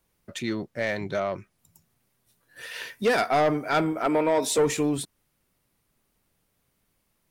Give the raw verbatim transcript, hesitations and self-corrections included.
to you and um yeah um I'm I'm on all the socials.